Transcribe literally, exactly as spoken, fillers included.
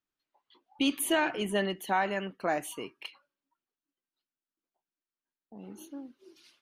Pizza is an Italian classic.